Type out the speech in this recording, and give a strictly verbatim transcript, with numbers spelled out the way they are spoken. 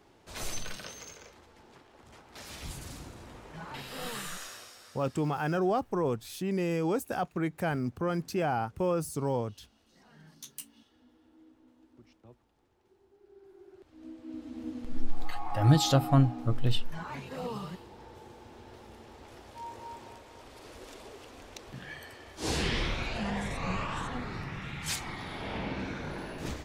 Wato ma'anar W A P Road shine West African Frontier Post Road. Damage davon? Wirklich?